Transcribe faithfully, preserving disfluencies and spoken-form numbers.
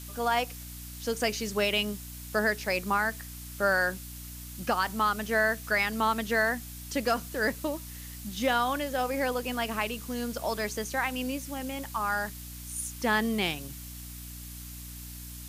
alike. She looks like she's waiting for her trademark for godmomager, grandmomager to go through. Joan is over here looking like Heidi Klum's older sister. I mean, these women are stunning.